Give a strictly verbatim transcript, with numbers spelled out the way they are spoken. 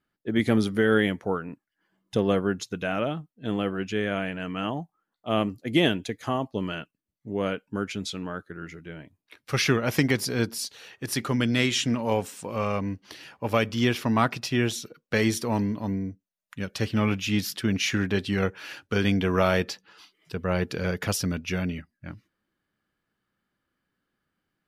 it becomes very important to leverage the data and leverage A I and M L, um, again, to complement what merchants and marketers are doing. For sure. I think it's it's it's a combination of um, of ideas from marketeers based on on you know, technologies to ensure that you're building the right the right uh, customer journey. Yeah.